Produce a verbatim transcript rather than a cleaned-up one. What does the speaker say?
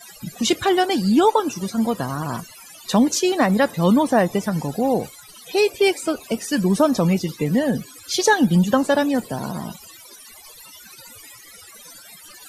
구십팔 년에 이억 원 주고 산 거다. 정치인 아니라 변호사 할 때 산 거고 케이티엑스 노선 정해질 때는 시장이 민주당 사람이었다.